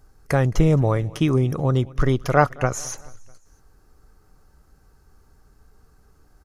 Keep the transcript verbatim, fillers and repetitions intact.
Kaj temojn, kiujn oni pritraktas.